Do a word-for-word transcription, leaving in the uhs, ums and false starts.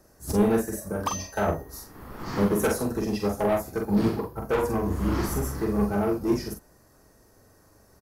sem a necessidade de cabos. Então, esse assunto que a gente vai falar, fica comigo até o final do vídeo, se inscreva no canal e deixe